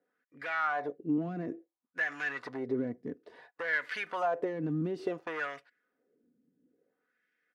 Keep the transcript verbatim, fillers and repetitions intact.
God wanted that money to be directed. There are people out there in the mission field